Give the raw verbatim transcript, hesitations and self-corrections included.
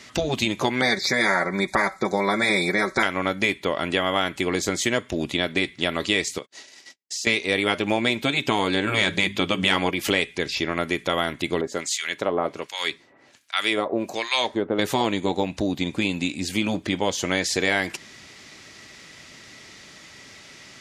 Putin, commercio e armi, patto con la M E I. In realtà non ha detto andiamo avanti con le sanzioni a Putin, ha detto, gli hanno chiesto se è arrivato il momento di togliere, lui ha detto dobbiamo rifletterci, non ha detto avanti con le sanzioni. Tra l'altro poi aveva un colloquio telefonico con Putin, quindi i sviluppi possono essere anche